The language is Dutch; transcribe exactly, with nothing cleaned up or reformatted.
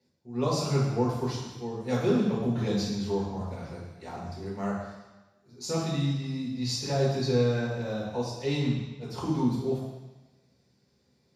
hoe lastiger het wordt voor, voor... Ja, wil je nog concurrentie in de zorgmarkt eigenlijk? Ja, natuurlijk, maar... Snap je die, die, die strijd tussen uh, als één het goed doet of